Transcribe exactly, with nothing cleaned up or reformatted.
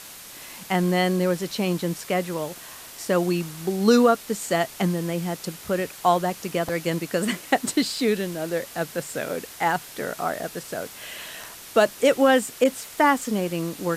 And then there was a change in schedule. So we blew up the set, and then they had to put it all back together again because they had to shoot another episode after our episode. But it was, it's fascinating working